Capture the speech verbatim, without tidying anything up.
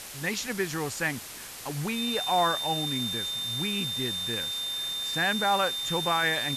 The nation of Israel is saying, we are owning this. We did this. Sanballat, Tobiah, and